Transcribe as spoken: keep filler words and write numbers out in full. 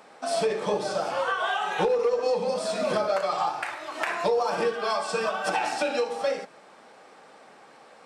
Oh, I hear God say, I'm testing your faith.